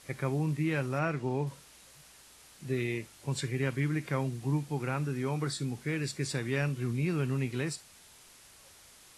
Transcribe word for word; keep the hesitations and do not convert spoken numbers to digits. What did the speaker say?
Acabó un día largo de consejería bíblica, un grupo grande de hombres y mujeres que se habían reunido en una iglesia.